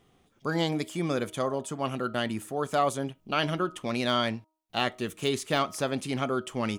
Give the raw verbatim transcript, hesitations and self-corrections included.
bringing the cumulative total to one hundred ninety-four thousand nine hundred twenty-nine. Active case count one thousand seven hundred twenty.